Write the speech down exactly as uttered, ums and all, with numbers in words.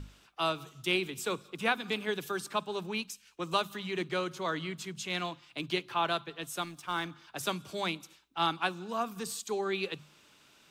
of David. So if you haven't been here the first couple of weeks, would love for you to go to our YouTube channel and get caught up at, at some time, at some point. Um, I love the story